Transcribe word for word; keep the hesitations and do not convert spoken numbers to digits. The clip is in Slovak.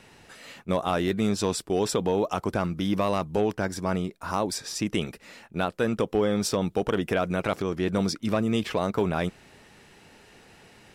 No a jedným zo spôsobov, ako tam bývala, bol tzv. House sitting. Na tento pojem som poprvýkrát natrafil v jednom z Ivaniných článkov na